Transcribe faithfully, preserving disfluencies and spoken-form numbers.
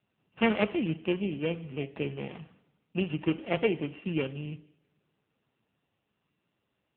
I think Italy went later now. Means you could, I thought you could see your knee.